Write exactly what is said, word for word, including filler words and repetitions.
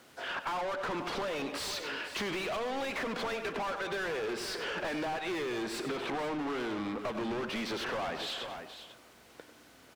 our complaints to the only complaint department there is, and that is the throne room of the Lord Jesus Christ.